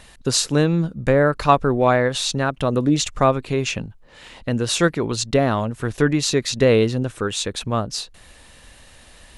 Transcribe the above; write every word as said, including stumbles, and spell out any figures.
The slim, bare copper wire snapped on the least provocation, and the circuit was down for thirty-six days in the first six months.